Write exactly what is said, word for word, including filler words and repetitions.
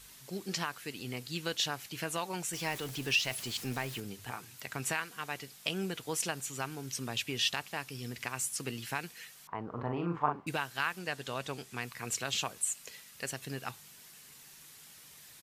Guten Tag für die Energiewirtschaft, die Versorgungssicherheit und die Beschäftigten bei Uniper. Der Konzern arbeitet eng mit Russland zusammen, um zum Beispiel Stadtwerke hier mit Gas zu beliefern. Ein Unternehmen von überragender Bedeutung, meint Kanzler Scholz. Deshalb findet auch